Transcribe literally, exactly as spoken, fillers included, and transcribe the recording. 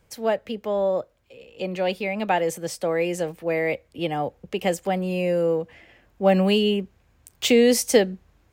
It's what people enjoy hearing about is the stories of where it, you know, because when you, when we choose to